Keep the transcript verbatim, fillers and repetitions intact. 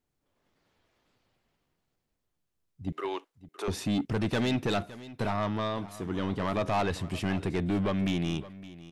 Di brutto, sì, praticamente la trama, se vogliamo chiamarla tale, è semplicemente che due bambini